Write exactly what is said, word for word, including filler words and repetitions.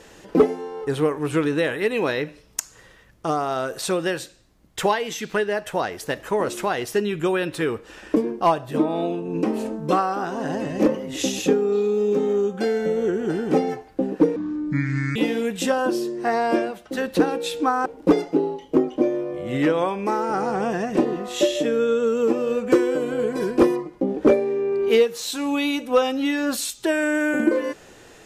is what was really there. Anyway, uh, so there's twice, you play that twice, that chorus twice. Then you go into, oh, don't buy sugar, you just have to touch my, you're my sugar, it's sweet when you stir it.